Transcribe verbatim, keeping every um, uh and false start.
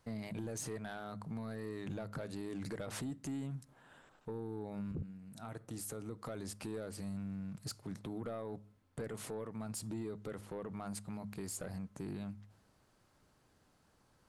eh, la escena como de la calle del graffiti o mm, artistas locales que hacen escultura o performance, video performance, como que esta gente